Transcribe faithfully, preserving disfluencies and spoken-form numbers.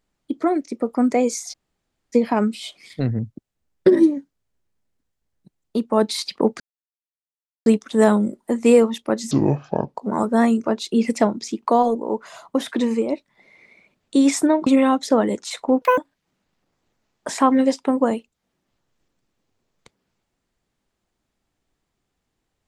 E pronto, tipo, acontece. Erramos. Uhum. E podes, tipo, pedir perdão a Deus, podes desabafar com alguém, podes ir até um psicólogo ou, ou escrever. E se não conseguires virar uma pessoa, olha, desculpa se alguma vez te panguei.